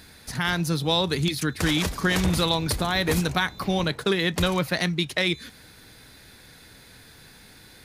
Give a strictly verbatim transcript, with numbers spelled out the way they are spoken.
hands as well that he's retrieved. Crims alongside in the back corner cleared. Nowhere for M B K